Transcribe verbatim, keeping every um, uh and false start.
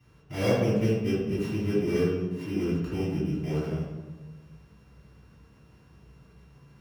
I often think that if she had lived, she would have told you beforehand.